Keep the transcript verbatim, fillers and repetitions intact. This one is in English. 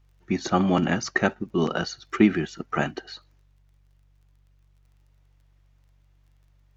Be someone as capable as his previous apprentice.